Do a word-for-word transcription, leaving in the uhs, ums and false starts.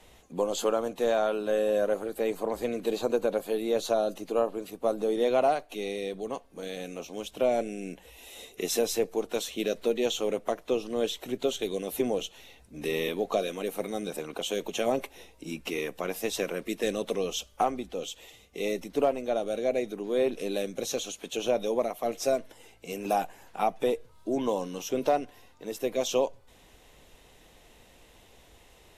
Bueno, seguramente al eh, referente a información interesante te referías al titular principal de hoy de Gara, que bueno, eh, nos muestran esas eh, puertas giratorias sobre pactos no escritos que conocimos de boca de Mario Fernández en el caso de Kutxabank y que parece se repite en otros ámbitos. Eh, titulan en Gara: Bergara y Teruel, en la empresa sospechosa de obra falsa en la A P uno. Nos cuentan en este caso